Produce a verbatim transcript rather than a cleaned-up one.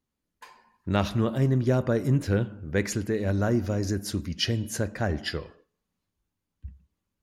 Nach nur einem Jahr bei Inter wechselte er leihweise zu Vicenza Calcio.